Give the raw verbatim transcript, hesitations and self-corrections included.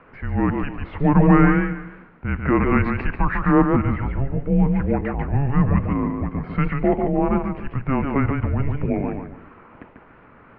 to uh, keep the sweat away. They've got a nice keeper strap that is removable if you want to remove it with a, with a cinch buckle on it to keep it down tight if the wind's blowing.